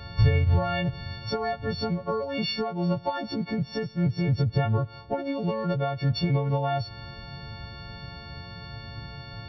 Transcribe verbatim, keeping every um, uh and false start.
They grind. So after some early struggles to find some consistency in September, what did you learn about your team over the last